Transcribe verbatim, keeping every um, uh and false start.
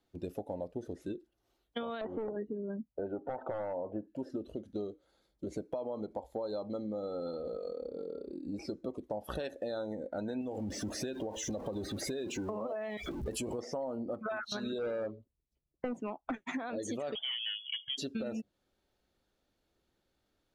des défauts qu'on a tous aussi. Ouais, c'est vrai, c'est vrai. Et je pense qu'on vit tous le truc de, je sais pas moi, mais parfois il y a même, euh, il se peut que ton frère ait un, un énorme succès, toi tu n'as pas de succès, et tu, ouais. et tu ressens un, un bah, petit... Euh... un exact. Petit pince.